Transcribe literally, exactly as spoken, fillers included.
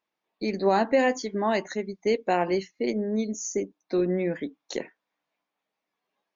Il doit impérativement être évité par l'effet nilcétonurique.